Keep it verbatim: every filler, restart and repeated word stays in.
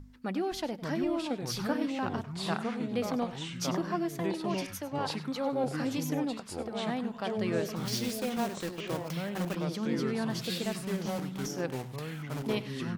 まあ、両者で対応の違いがあった。でそのちぐはぐさにも実は情報を開示するのかそうではないのかというその恣意性があるということ、あのこれ非常に重要な指摘だと思います。で